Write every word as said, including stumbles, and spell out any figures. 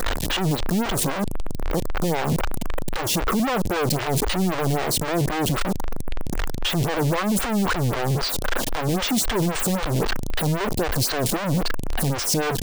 She was beautiful, but poor, and she could not bear to have anyone else more beautiful. She had a wonderful looking glass, and when she stood in front of it and looked at herself in it, and said,